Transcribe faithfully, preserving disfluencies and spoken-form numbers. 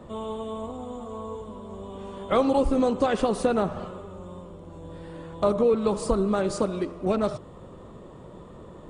عمره ثمانية عشر سنة، أقول له صل ما يصلي وأنا